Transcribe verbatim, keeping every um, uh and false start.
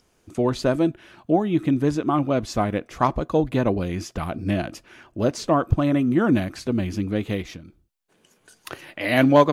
four seven, or you can visit my website at tropical getaways dot net. Let's start planning your next amazing vacation. And welcome